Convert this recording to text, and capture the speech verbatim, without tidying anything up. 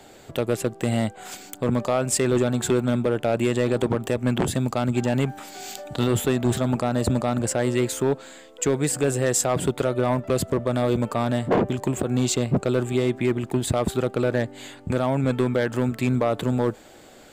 कर सकते हैं। और मकान सेल हो जाने की सूरत में नंबर हटा दिया जाएगा तो बढ़ते हैं अपने दूसरे मकान की जानिब। तो दोस्तों ये दूसरा मकान है। इस मकान का साइज़ एक सौ चौबीस गज़ है। साफ़ सुथरा ग्राउंड प्लस पर बना हुआ मकान है, बिल्कुल फर्निश है, कलर वी आई पी है, बिल्कुल साफ़ सुथरा कलर है। ग्राउंड में दो बेडरूम, तीन बाथरूम और